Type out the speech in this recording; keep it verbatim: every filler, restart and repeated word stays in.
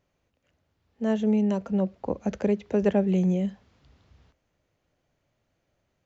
нажми на кнопку открыть поздравления